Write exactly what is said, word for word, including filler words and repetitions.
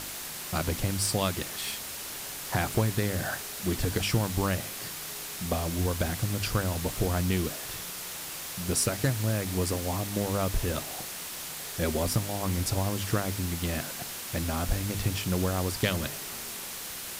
I became sluggish. Halfway there, we took a short break, but we were back on the trail before I knew it. The second leg was a lot more uphill. It wasn't long until I was dragging again and not paying attention to where I was going.